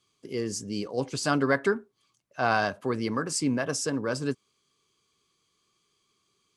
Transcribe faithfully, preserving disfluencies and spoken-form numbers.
is the ultrasound director uh, for the emergency medicine residency